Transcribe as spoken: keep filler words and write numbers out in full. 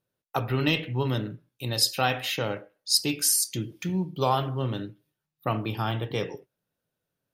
A brunette woman in a striped shirt speaks to two blond women from behind a table.